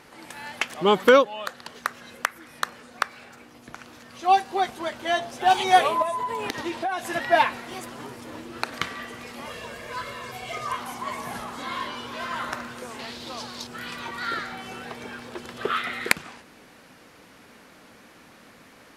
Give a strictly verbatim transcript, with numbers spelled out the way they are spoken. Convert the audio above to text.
Come on, Phil. Short, quick, quick, kid. Step me in. Keep passing it back.